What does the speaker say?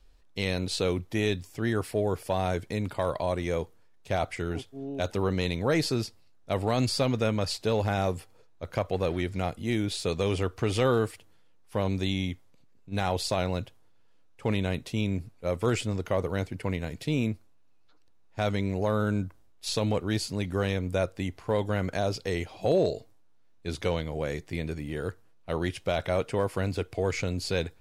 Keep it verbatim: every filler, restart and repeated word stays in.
and so did three or four or five in-car audio captures mm-hmm. at the remaining races. I've run some of them. I still have a couple that we have not used, so those are preserved from the now silent twenty nineteen uh, version of the car that ran through twenty nineteen, having learned somewhat recently, Graham, that the program as a whole is going away at the end of the year. I reached back out to our friends at Porsche and said,